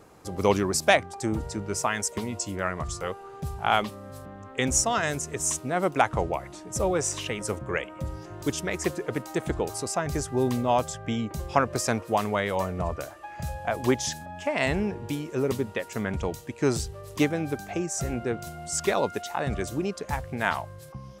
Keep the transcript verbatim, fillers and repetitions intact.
With all due respect to, to the science community, very much so, um, in science it's never black or white, it's always shades of grey, which makes it a bit difficult. So scientists will not be one hundred percent one way or another, uh, which can be a little bit detrimental, because given the pace and the scale of the challenges, we need to act now.